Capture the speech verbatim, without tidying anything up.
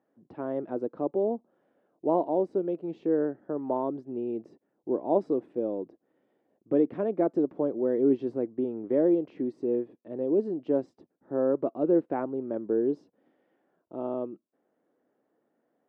time as a couple, while also making sure her mom's needs were also filled. But it kind of got to the point where it was just like being very intrusive, and it wasn't just her, but other family members. Um,